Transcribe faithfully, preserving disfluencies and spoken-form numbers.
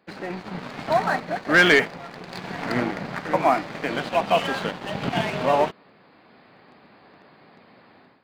Oh my goodness. Really? Mm. Come on, okay, let's walk out this way. Well,